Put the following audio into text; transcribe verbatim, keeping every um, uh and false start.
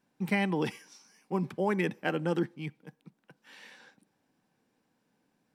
candle is when pointed at another human.